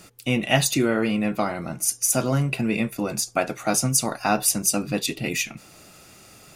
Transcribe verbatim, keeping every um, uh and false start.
In estuarine environments, settling can be influenced by the presence or absence of vegetation.